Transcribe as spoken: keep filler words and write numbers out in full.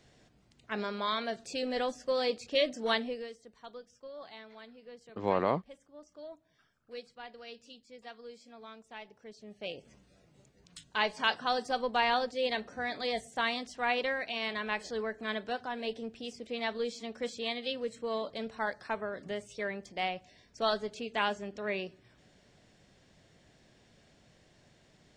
I'm a mom of two middle school age kids, one who goes to public school and one who goes to a voilà. private Episcopal school, which, by the way, teaches evolution alongside the Christian faith. I've taught college-level biology, and I'm currently a science writer, and I'm actually working on a book on making peace between evolution and Christianity, which will in part cover this hearing today, as well as a two thousand three